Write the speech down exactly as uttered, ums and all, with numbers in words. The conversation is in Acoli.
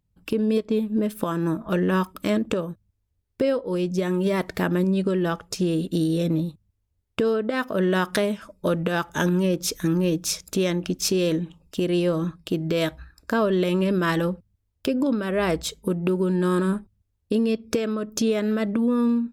ki miti me pwono olok ento pe o i jang yat ka ma nyig olok tye iye-ni. Do dak olokke odok angec angec tyen kicel ki ryo ki dek ka olenge malo ki gumarac odugu nono inge temo tyen madwong